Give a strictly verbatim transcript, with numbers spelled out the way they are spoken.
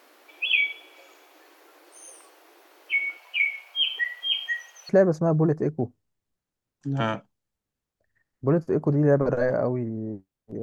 لعبة اسمها بوليت ايكو. لا. بوليت ايكو دي لعبة رايقة قوي.